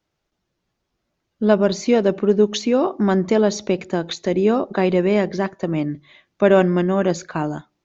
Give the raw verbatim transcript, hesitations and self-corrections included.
La versió de producció manté l'aspecte exterior gairebé exactament, però en menor escala.